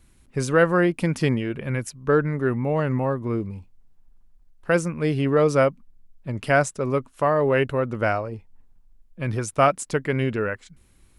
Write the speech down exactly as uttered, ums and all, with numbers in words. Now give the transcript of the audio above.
His reverie continued, and its burden grew more and more gloomy. Presently he rose up and cast a look far away toward the valley, and his thoughts took a new direction.